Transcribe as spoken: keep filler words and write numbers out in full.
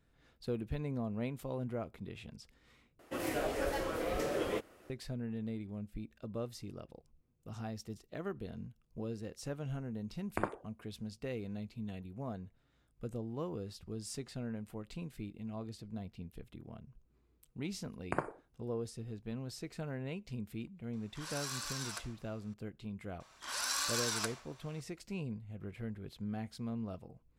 So depending on rainfall and drought conditions, six hundred eighty-one feet above sea level. The highest it's ever been was at seven hundred ten feet on Christmas Day in nineteen ninety-one, but the lowest was six hundred fourteen feet in August of nineteen fifty-one. Recently, the lowest it has been was six hundred eighteen feet during the two thousand ten to two thousand thirteen drought, but as of April twenty sixteen had returned to its maximum level.